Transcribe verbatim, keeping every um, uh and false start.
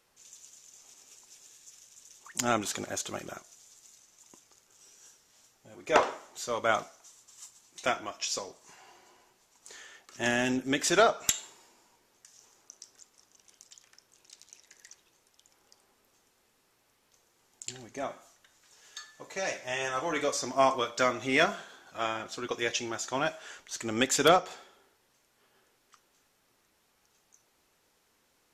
I'm just going to estimate that. There we go. So about that much salt. And mix it up. There we go. Okay, and I've already got some artwork done here. Uh, it's already got the etching mask on it. I'm just going to mix it up.